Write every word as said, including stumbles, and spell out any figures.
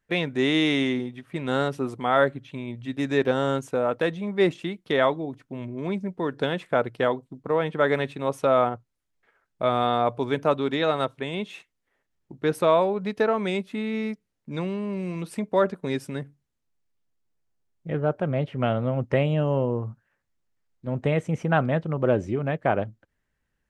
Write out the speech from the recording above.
vender, de finanças, marketing, de liderança, até de investir, que é algo, tipo, muito importante, cara, que é algo que provavelmente vai garantir nossa ah, aposentadoria lá na frente. O pessoal literalmente não, não se importa com isso, né? Exatamente, mano. Não tenho, não tem esse ensinamento no Brasil, né, cara?